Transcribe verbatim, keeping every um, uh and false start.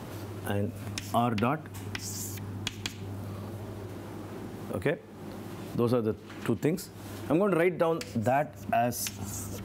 and R dot. Okay, those are the two things. I'm going to write down that as